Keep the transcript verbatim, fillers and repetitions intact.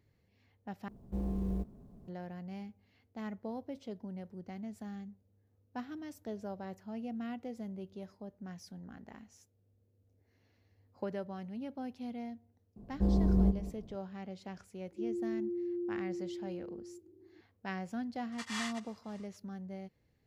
و فعالانه در باب چگونه بودن زن و هم از قضاوت‌های مرد زندگی خود مسئول مانده است. خدابانوی باکره بخش خالص جوهر شخصیتی زن و ارزش‌های اوست و از آن جهت ناب و خالص مانده